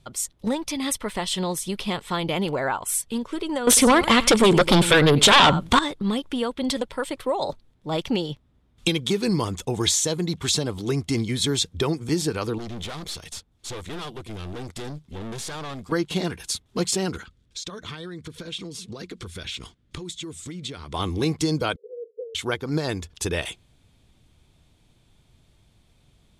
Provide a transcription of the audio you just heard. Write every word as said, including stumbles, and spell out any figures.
LinkedIn has professionals you can't find anywhere else, including those who aren't actively looking for a new job, but might be open to the perfect role, like me. In a given month, over seventy percent of LinkedIn users don't visit other leading job sites. So if you're not looking on LinkedIn, you'll miss out on great candidates, like Sandra. Start hiring professionals like a professional. Post your free job on linkedin dot com slash recommend today.